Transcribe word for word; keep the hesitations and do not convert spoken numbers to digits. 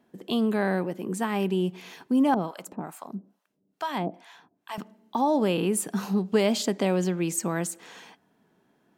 with anger, with anxiety. We know it's powerful. But I've always wished that there was a resource